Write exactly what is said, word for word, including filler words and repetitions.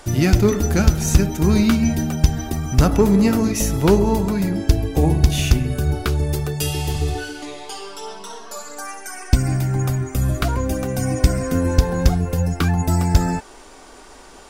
Я торкався твоїх, наповнялись вологою очі.